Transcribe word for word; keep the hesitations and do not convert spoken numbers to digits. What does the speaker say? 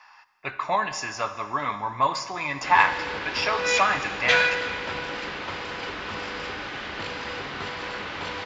The cornices of the room were mostly intact, but showed signs of damage.